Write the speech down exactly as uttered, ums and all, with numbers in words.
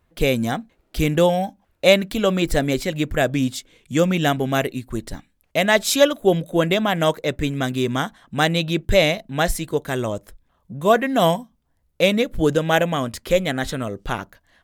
Kenya, kendo en kilomita mia achiel gi piero abich yo milambo mar Equator. En achiel kuom kuonde manok e piny mangima ma nigi pe masiko kaloth. Godno en e puodho mar Mount Kenya National Park,